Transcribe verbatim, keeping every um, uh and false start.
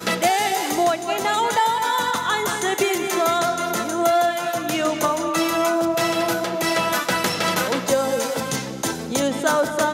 Đến một ngày nào đó anh sẽ biết giờ yêu ơi yêu bao nhiêu. Bầu trời như sao sáng